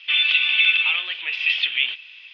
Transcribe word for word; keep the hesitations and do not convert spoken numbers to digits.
I don't like my sister being